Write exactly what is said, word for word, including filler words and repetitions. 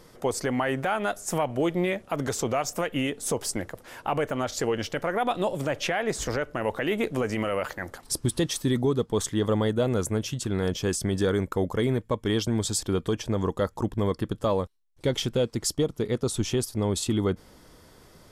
После Майдана свободнее от государства и собственников. Об этом наша сегодняшняя программа, но вначале сюжет моего коллеги Владимира Вахненко. Спустя четыре года после Евромайдана значительная часть медиарынка Украины по-прежнему сосредоточена в руках крупного капитала. Как считают эксперты, это существенно усиливает